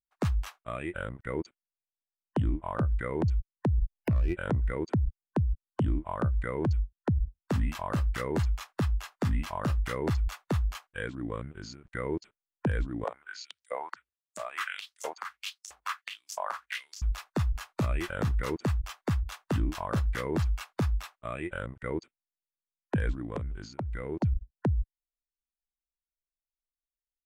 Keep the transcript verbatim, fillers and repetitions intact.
I am goat. You are goat. I am goat. You are goat. We are goat. We are goat. Everyone is a goat. Everyone is a goat. I am goat. You are goat. I am goat. You are goat. I am goat. Everyone is a goat.